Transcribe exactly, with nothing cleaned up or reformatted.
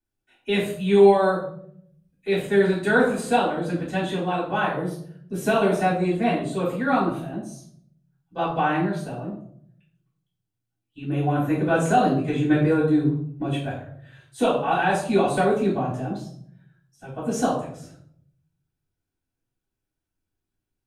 If you're if there's a dearth of sellers and potentially a lot of buyers, the sellers have the advantage. So if you're on the fence about buying or selling, you may want to think about selling because you might be able to do much better. So I'll ask you, I'll start with you, Bontemps. Let's talk about the Celtics.